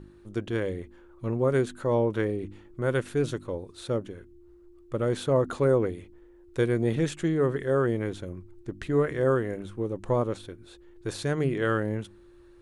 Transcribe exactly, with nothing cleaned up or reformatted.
of the day on what is called a metaphysical subject, but I saw clearly that in the history of Arianism, the pure Arians were the Protestants, the semi-Arians